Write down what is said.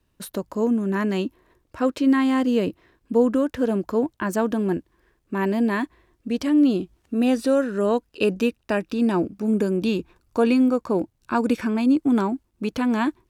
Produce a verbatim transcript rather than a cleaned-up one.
खस्थ'खौ नुनानै भावथिनायारियै बौद्ध धोरोमखौ आजावदोंमोन, मानोना बिथांनि मेजर रक एडिक्ट थार्टिनआव बुंदों दि कलिंगखौ आवग्रिखांनायनि उनाव बिथाङा